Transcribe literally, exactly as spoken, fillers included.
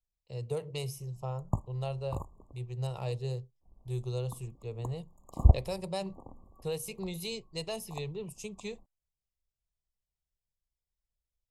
E, dört mevsim falan. Bunlar da birbirinden ayrı duygulara sürüklüyor beni. Ya kanka ben klasik müziği neden seviyorum biliyor musun? Çünkü